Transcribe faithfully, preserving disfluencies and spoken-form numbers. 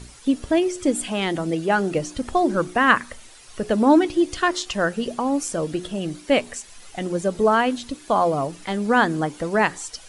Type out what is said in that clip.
He placed his hand on the youngest to pull her back, but the moment he touched her he also became fixed, and was obliged to follow and run like the rest.